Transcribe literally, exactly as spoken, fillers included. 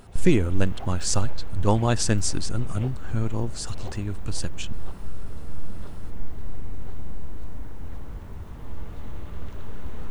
Fear lent my sight and all my senses an unheard-of subtlety of perception.